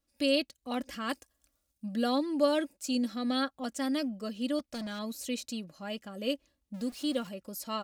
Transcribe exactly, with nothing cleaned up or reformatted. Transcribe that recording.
पेट अर्थात् ब्लमबर्ग चिह्नमा अचानक गहिरो तनाउ सृष्टि भएकाले दुखिरहेको छ।